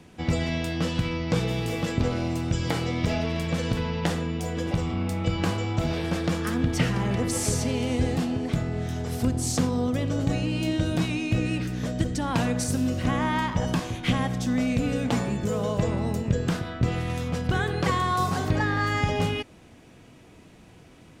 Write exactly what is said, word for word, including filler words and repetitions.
I'm tired of sin, footsore and weary, the darksome path hath dreary grown. But now a light